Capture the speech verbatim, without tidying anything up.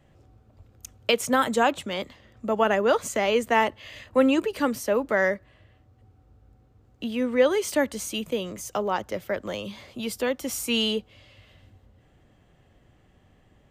it's not judgment, but what I will say is that when you become sober, you really start to see things a lot differently. You start to see